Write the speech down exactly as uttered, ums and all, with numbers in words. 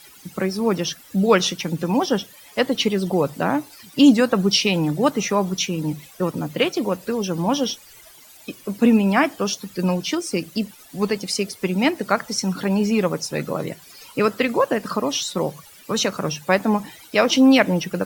производишь больше, чем ты можешь, это через год, да, и идет обучение, год еще обучения. И вот на третий год ты уже можешь применять то, что ты научился, и вот эти все эксперименты как-то синхронизировать в своей голове. И вот три года – это хороший срок, вообще хороший. Поэтому я очень нервничаю, когда